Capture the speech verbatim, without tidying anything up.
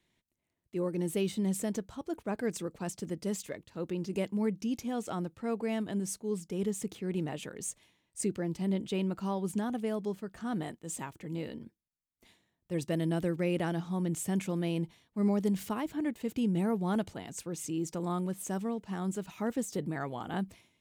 The organization has sent a public records request to the district, hoping to get more details on the program and the school's data security measures. Superintendent Jane McCall was not available for comment this afternoon. There's been another raid on a home in central Maine where more than five hundred fifty marijuana plants were seized along with several pounds of harvested marijuana.